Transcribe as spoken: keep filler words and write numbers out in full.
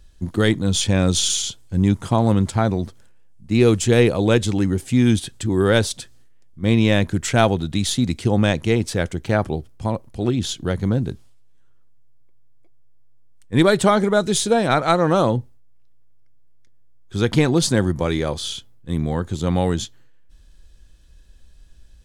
Greatness has a new column entitled, D O J allegedly refused to arrest maniac who traveled to D C to kill Matt Gaetz after Capitol po- Police recommended. Anybody talking about this today? I, I don't know. Because I can't listen to everybody else anymore because I'm always